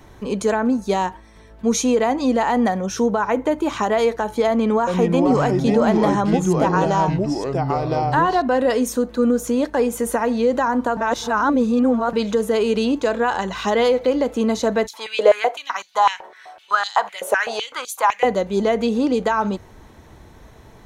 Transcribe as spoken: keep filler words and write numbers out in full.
إجرامية، مشيرا إلى أن نشوب عدة حرائق في آن واحد يؤكد أنها مفتعلة. أعرب الرئيس التونسي قيس سعيد عن تضع شعامه نواب الجزائري جراء الحرائق التي نشبت في ولايات عدة، وأبدى سعيد استعداد بلاده لدعم